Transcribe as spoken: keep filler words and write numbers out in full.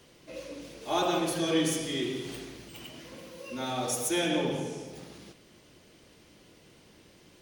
Адам Історійський на сцену.